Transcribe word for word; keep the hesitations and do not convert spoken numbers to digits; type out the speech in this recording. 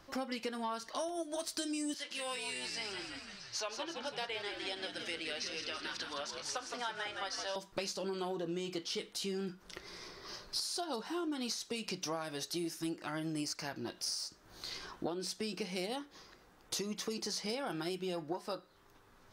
Probably going to ask, oh, what's the music you're using? So I'm going to put that in at the end of the video so you don't have to ask. It's something I made myself based on an old Amiga chiptune. So, how many speaker drivers do you think are in these cabinets? One speaker here, two tweeters here, and maybe a woofer